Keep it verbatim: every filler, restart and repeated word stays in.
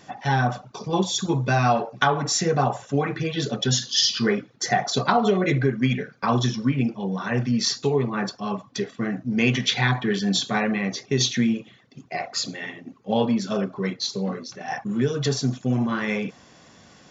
have close to about, I would say about forty pages of just straight text. So I was already a good reader. I was just reading a lot of these storylines of different major chapters in Spider-Man's history, the X-Men, all these other great stories that really just inform my